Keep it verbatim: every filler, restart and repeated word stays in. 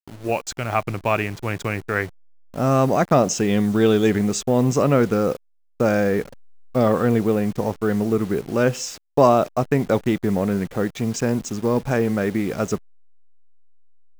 what's going to happen to Buddy in twenty twenty-three? Um, I can't see him really leaving the Swans. I know that they are only willing to offer him a little bit less, but I think they'll keep him on in a coaching sense as well, pay him maybe as a